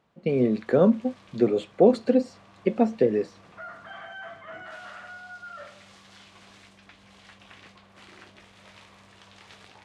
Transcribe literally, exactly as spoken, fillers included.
En el campo de los postres y pasteles.